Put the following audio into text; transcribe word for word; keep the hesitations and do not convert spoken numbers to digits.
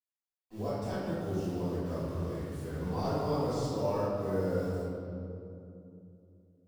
What technicals you want to cover, ladies? I want to start with